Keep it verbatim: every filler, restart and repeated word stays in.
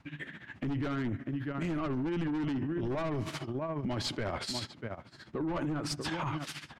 And you're going, and you're going, man, I really, really, really love, love my spouse. My spouse. But right now it's but tough. Right now,